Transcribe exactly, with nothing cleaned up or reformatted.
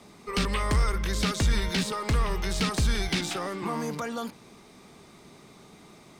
Verme a ver, quizás sí, quizás no, quizás sí, quizás no. Mami, perdón.